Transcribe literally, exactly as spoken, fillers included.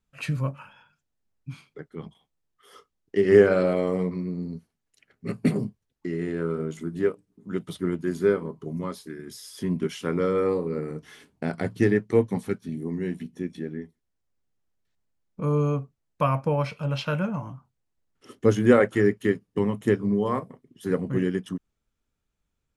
tu vois. D'accord. Et, euh, et euh, je veux dire, le, parce que le désert, pour moi, c'est signe de chaleur. euh, à, à quelle époque, en fait, il vaut mieux éviter d'y aller? Euh, Par rapport au ch- à la chaleur, Enfin, je veux dire, à quel- quel- pendant quel mois? C'est-à-dire, on peut y oui. aller tout.